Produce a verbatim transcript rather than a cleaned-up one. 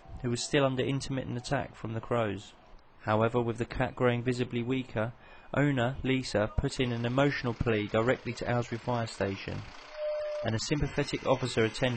who was still under intermittent attack from the crows. However, with the cat growing visibly weaker, owner Lisa put in an emotional plea directly to Aylesbury Fire Station, and a sympathetic officer attended